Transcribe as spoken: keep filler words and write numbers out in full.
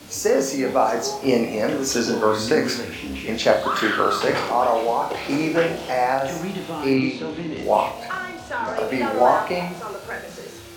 says he abides in him. This is in verse six, in chapter two, verse six. On a walk, even as he walked. To be walking